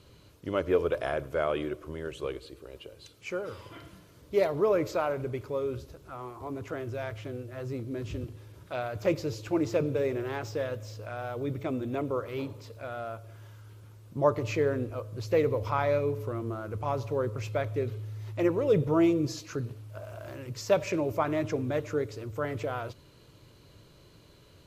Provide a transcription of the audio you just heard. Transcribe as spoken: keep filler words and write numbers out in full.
you might be able to add value to Premier's legacy franchise. Sure. Yeah, really excited to be closed uh, on the transaction. As he mentioned, uh, it takes us twenty-seven billion dollars in assets. Uh, we become the number eight uh, market share in uh, the state of Ohio from a depository perspective. And it really brings tra- uh, exceptional financial metrics and franchise